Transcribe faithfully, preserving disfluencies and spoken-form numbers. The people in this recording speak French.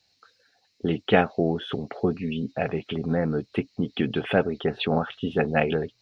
Les carreaux sont produits avec les mêmes techniques de fabrication artisanale.